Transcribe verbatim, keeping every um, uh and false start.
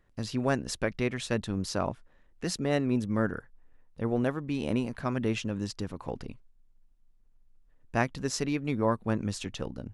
As he went, the spectator said to himself, "This man means murder. There will never be any accommodation of this difficulty." Back to the city of New York went Mister Tilden.